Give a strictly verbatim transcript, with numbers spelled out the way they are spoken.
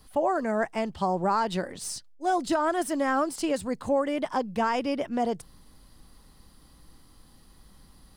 Foreigner and Paul Rogers. Lil Jon has announced he has recorded a guided meditation